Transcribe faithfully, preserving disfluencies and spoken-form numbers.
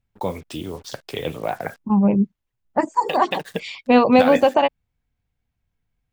contigo, o sea, qué raro. Bueno, me, me gusta No, estar